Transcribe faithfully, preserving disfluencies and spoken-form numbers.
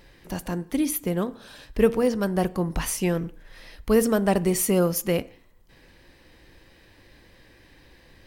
estás tan triste, ¿no? Pero puedes mandar compasión, puedes mandar deseos de